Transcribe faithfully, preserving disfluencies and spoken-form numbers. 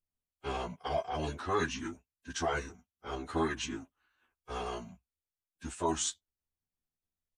um, I'll, I'll encourage you to try him. I'll encourage you um, to first